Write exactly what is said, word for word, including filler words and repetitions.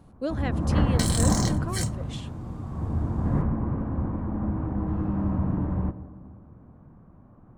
We'll have tea and toast and codfish.